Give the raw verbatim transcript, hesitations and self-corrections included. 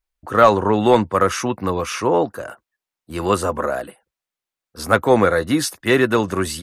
украл рулон парашютного шелка, его забрали. Знакомый радист передал друзьям